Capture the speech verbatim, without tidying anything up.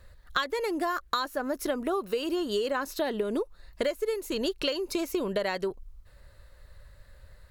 అదనంగా, ఆ సంవత్సరంలో వేరే ఏ రాష్ట్రాల్లోనూ రెసిడెన్సీని క్లెయిమ్ చేసి ఉండరాదు.